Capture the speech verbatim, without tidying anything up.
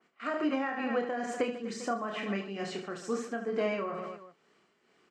Happy to have you with us. Thank you so much for making us your first listen of the day, or